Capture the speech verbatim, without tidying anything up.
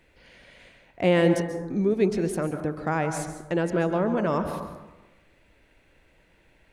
and moving to the sound of their cries. And as my alarm went off,